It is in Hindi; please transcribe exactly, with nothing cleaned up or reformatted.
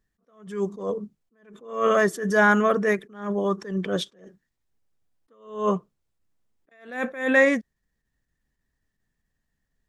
तो जू को मेरे को ऐसे जानवर देखना बहुत इंटरेस्ट है। तो पहले पहले ही